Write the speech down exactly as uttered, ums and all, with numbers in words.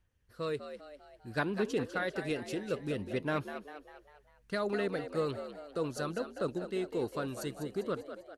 khơi gắn với triển khai thực hiện chiến lược biển Việt Nam. Theo ông Lê Mạnh Cường, Tổng Giám đốc Tổng Công ty Cổ phần Dịch vụ Kỹ thuật